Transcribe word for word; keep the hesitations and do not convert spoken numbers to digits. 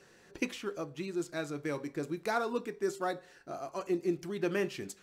picture of Jesus as a veil, because we've got to look at this right uh, in, in three dimensions.